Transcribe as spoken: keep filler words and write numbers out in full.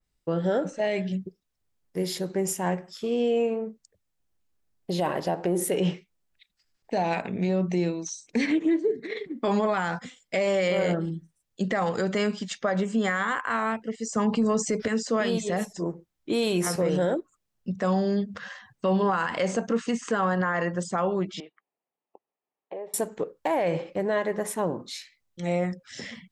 Aham. Consegue? Deixa eu pensar aqui. Já, já pensei. Tá, meu Deus. Vamos lá. É, Vamos. então, eu tenho que, tipo, adivinhar a profissão que você pensou aí, certo? Isso, Tá isso, bem. aham. Então, vamos lá. Essa profissão é na área da saúde? Essa, po- é, é na área da saúde. É.